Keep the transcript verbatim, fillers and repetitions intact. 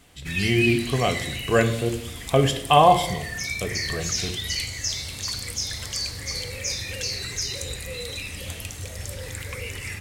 Newly promoted Brentford host Arsenal at the Brentford.